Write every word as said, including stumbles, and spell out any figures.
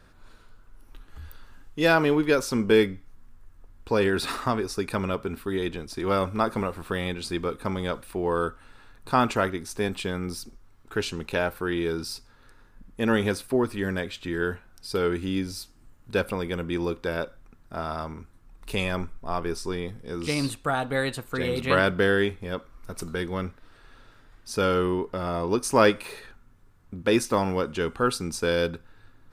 Yeah, I mean, we've got some big players obviously coming up in free agency. Well, not coming up for free agency, but coming up for contract extensions. Christian McCaffrey is entering his fourth year next year, so he's definitely going to be looked at. Um, Cam, obviously, is James Bradbury's a free James agent. James Bradbury, yep, that's a big one. So uh, looks like, based on what Joe Person said,